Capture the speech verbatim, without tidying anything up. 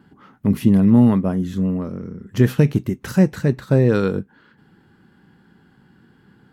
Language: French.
Donc finalement, ben, ils ont euh, Jeffrey qui était très très très euh,